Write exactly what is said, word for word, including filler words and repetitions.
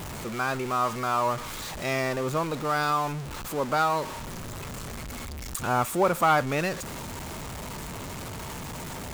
of ninety miles an hour, and it was on the ground for about uh, four to five minutes.